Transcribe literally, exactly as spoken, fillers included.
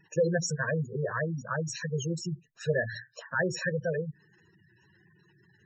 تلاقي نفسك عايز ايه؟ عايز عايز حاجه جوسي، فراخ. عايز حاجه تبع ايه؟